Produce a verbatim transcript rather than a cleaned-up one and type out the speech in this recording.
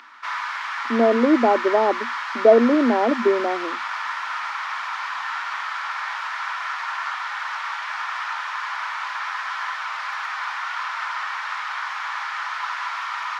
ਨੈਲੀ ਦਾ ਜਵਾਬ ਦੈਲੀ ਨਾਲ ਦੇਣਾ ਹੈ।